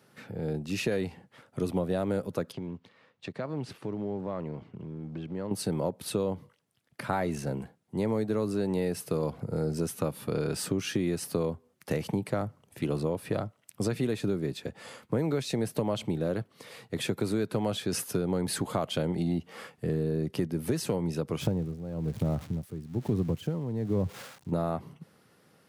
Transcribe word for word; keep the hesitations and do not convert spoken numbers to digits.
Dzisiaj rozmawiamy o takim ciekawym sformułowaniu, brzmiącym obco, kaizen. Nie, moi drodzy, nie jest to zestaw sushi, jest to technika, filozofia. Za chwilę się dowiecie. Moim gościem jest Tomasz Miller. Jak się okazuje, Tomasz jest moim słuchaczem i yy, kiedy wysłał mi zaproszenie do znajomych na, na Facebooku, zobaczyłem u niego na